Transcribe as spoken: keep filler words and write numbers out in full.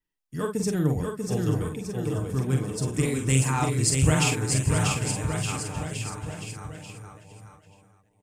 You're considered older for women, so they they have this pressure, this pressure, pressure, pressure.